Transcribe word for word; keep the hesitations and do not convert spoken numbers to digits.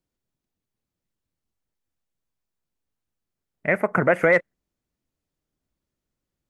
يعني فكر بقى شويه.